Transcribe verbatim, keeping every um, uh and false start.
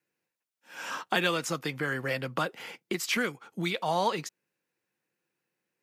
I know that's something very random, but it's true. We all ex-